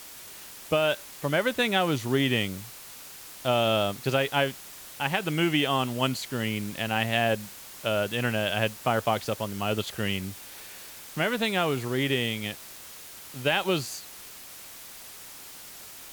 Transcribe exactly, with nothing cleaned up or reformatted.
But from everything I was reading, because uh, I, I I had the movie on one screen and I had uh, the internet, I had Firefox up on my other screen. From everything I was reading, that was